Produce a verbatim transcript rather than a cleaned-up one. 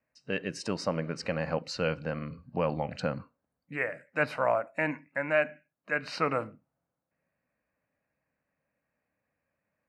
it's still something that's going to help serve them well long term. Yeah, that's right. And and that that's sort of